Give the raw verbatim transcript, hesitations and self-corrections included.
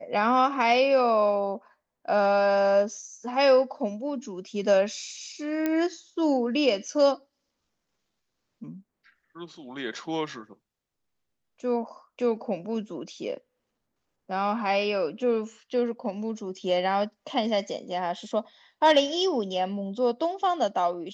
然后还有呃还有恐怖主题的失速列车，嗯，失速列车是什么？就就恐怖主题，然后还有就是就是恐怖主题，然后看一下简介哈，是说二零一五年某座东方的岛屿